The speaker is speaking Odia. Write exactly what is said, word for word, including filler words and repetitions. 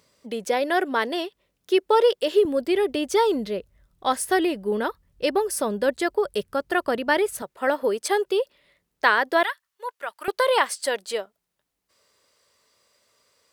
ଡିଜାଇନର୍ମାନେ କିପରି ଏହି ମୁଦିର ଡିଜାଇନ୍‌ରେ ଅସଲି ଗୁଣ ଏବଂ ସୌନ୍ଦର୍ଯ୍ୟକୁ ଏକତ୍ର କରିବାରେ ସଫଳ ହୋଇଛନ୍ତି, ତା' ଦ୍ୱାରା ମୁଁ ପ୍ରକୃତରେ ଆଶ୍ଚର୍ଯ୍ୟ।